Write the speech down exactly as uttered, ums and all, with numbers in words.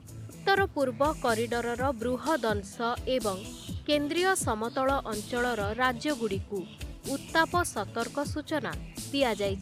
ଉତ୍ତର ପୂର୍ବ କରିଡରର ବୃହଦ୍ ଅଂଶ ଏବଂ କେନ୍ଦ୍ରୀୟ ସମତଳ ଅଞ୍ଚଳର ରାଜ୍ୟଗୁଡ଼ିକୁ ଉତ୍ତାପ ସତର୍କ ସୂଚନା ଦିଆଯାଇଛି।